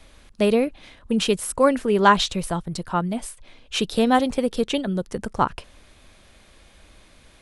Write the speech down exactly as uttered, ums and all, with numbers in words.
Later, when she had scornfully lashed herself into calmness, she came out into the kitchen and looked at the clock.